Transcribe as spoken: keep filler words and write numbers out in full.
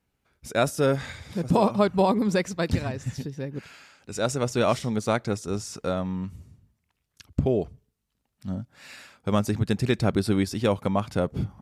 Das erste. Bo- heute Morgen um sechs weit gereist, das finde ich sehr gut. Das erste, was du ja auch schon gesagt hast, ist ähm, Po. Ne? Wenn man sich mit den Teletubbies, so wie es ich auch gemacht habe,